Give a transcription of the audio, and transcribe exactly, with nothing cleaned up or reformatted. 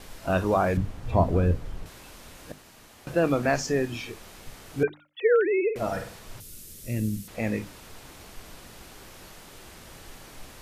uh, who I had taught with. I sent them a message, uh, and and it.